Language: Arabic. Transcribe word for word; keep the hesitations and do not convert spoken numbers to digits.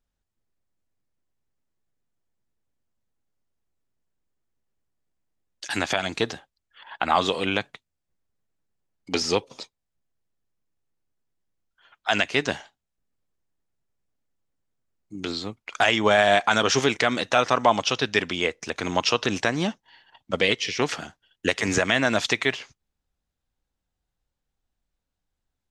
انا فعلا كده. انا عاوز اقول لك. بالظبط. انا كده. بالظبط، ايوه. انا بشوف الكام الثلاث اربع ماتشات الدربيات، لكن الماتشات التانية ما بقتش اشوفها. لكن زمان انا افتكر.